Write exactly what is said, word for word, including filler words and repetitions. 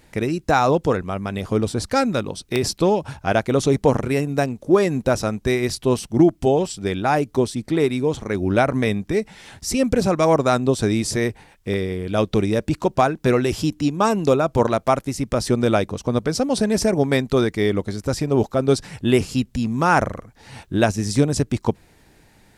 acreditado por el mal manejo de los escándalos. Esto hará que los obispos rindan cuentas ante estos grupos de laicos y clérigos regularmente, siempre salvaguardando, se dice, eh, la autoridad episcopal, pero legitimándola por la participación de laicos. Cuando pensamos en ese argumento de que lo que se está haciendo buscando es legitimar las decisiones episcopales,